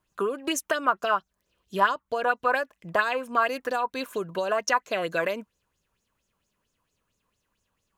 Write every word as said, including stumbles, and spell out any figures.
विकृत दिसता म्हाका ह्या परपरत डायव्ह मारीत रावपी फुटबॉलाच्या खेळगड्यांची